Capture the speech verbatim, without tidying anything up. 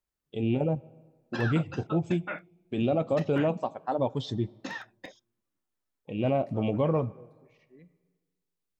ان انا واجهت خوفي بان انا قررت ان انا اطلع في الحلبه واخش بيها. ان انا قررت ان بمجرد انت تخش ايه؟